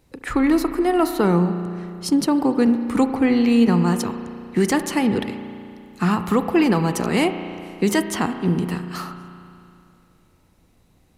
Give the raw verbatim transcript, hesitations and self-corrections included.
졸려서 큰일 났어요. 신청곡은 브로콜리 너마저 유자차의 노래. 아, 브로콜리 너마저의 유자차입니다.